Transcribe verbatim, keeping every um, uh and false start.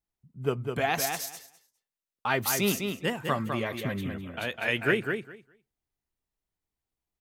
the, the best, best I've seen, I've seen yeah, from, from the X-Men universe. I, I agree. I agree.